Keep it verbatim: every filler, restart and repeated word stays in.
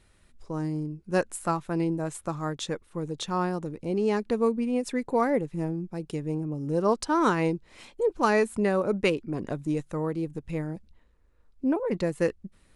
plain. That softening thus the hardship for the child of any act of obedience required of him by giving him a little time implies no abatement of the authority of the parent, nor does it